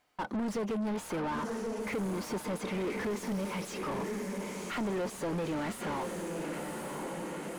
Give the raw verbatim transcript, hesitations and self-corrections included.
무적의 열쇠와 큰 쇠사슬을 그 손에 가지고 하늘로서 내려와서